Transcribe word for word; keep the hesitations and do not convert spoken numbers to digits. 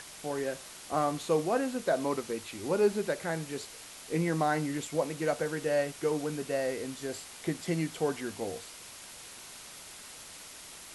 for you. Um, so what is it that motivates you? What is it that kind of just, in your mind, you're just wanting to get up every day, go win the day, and just continue towards your goals?